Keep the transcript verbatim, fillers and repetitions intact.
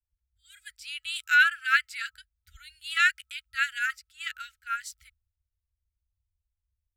पूर्व G D R राज्यक थुरिंगियाक एकटा राजकीय अवकाश थिक।